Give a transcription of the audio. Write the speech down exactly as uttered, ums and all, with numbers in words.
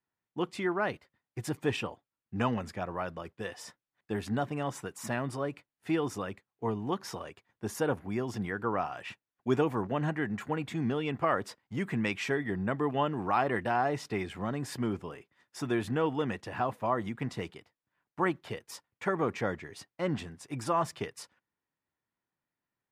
Look to your right. It's official. No one's got a ride like this. There's nothing else that sounds like, feels like, or looks like the set of wheels in your garage. With over one hundred twenty-two million parts, you can make sure your number one ride or die stays running smoothly, so there's no limit to how far you can take it. Brake kits, turbochargers, engines, exhaust kits.